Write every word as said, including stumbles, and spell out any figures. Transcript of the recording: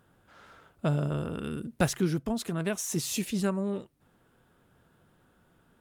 Euh, parce que je pense qu'à l'inverse, c'est suffisamment